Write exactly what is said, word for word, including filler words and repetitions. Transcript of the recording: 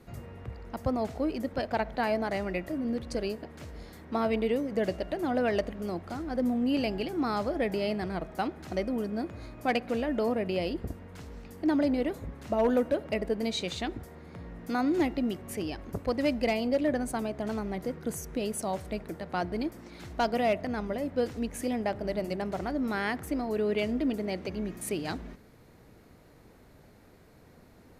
അപ്പോൾ നോക്കൂ, ഇത് കറക്റ്റ് ആയോന്ന് അറിയാൻ വേണ്ടിയിട്ട് നിന്നൊരു ചെറിയ മാവിൻ്റെ ഒരു ഇതെടുത്തിട്ട് നമ്മൾ വെള്ളത്തിലിട്ട് നോക്കാം. അത് മുങ്ങിയില്ലെങ്കിൽ മാവ് റെഡിയായി എന്നാണ് അർത്ഥം. അതായത് ഉഴുന്ന് വടയ്ക്കുള്ള ഡോ റെഡിയായി. നമ്മളിനി ഒരു ബൗളിലോട്ട് എടുത്തതിന് ശേഷം നന്നായിട്ട് മിക്സ് ചെയ്യാം. പൊതുവെ ഗ്രൈൻഡറിലിടുന്ന സമയത്താണ് നന്നായിട്ട് ക്രിസ്പിയായി സോഫ്റ്റായി കിട്ടുക. അപ്പോൾ അതിന് പകരമായിട്ട് നമ്മൾ ഇപ്പോൾ മിക്സിയിൽ ഉണ്ടാക്കുന്നൊരു എന്തിനാണ് പറഞ്ഞാൽ അത് മാക്സിമം ഒരു രണ്ട് മിനിറ്റ് നേരത്തേക്ക് മിക്സ് ചെയ്യാം.